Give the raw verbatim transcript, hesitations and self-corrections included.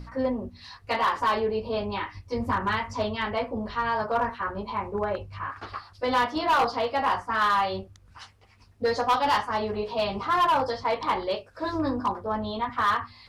ขึ้นกระดาษทรายยูรีเทนเนี่ยจึงสามารถใช้งานได้คุ้มค่าแล้วก็ราคาไม่แพงด้วยค่ะเวลาที่เราใช้กระดาษทรายโดยเฉพาะกระดาษทรายยูรีเทนถ้าเราจะใช้แผ่นเล็กครึ่งหนึ่งของตัวนี้นะคะ